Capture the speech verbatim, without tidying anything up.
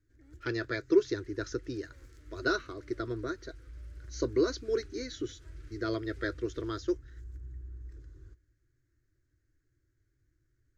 Hanya Petrus yang tidak setia. Padahal kita membaca sebelas murid Yesus, di dalamnya Petrus termasuk,